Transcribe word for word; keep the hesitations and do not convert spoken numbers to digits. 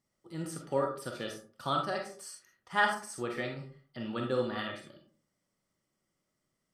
in support such as contexts, task switching, and window management.